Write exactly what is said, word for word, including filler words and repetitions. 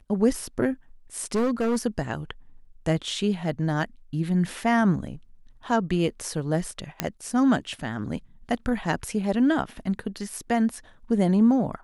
A whisper still goes about that she had not even family, howbeit Sir Leicester had so much family that perhaps he had enough and could dispense with any more.